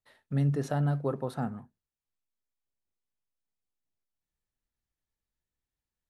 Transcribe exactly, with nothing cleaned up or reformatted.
Mente sana, cuerpo sano.